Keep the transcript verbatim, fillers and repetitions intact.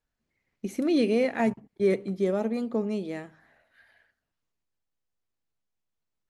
Y sí me llegué a lle- llevar bien con ella.